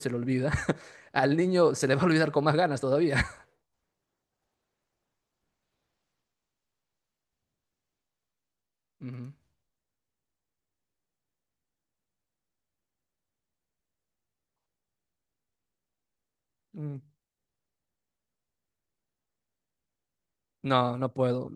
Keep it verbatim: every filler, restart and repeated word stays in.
se le olvida, al niño se le va a olvidar con más ganas todavía. Ujú. Mm. No, no puedo.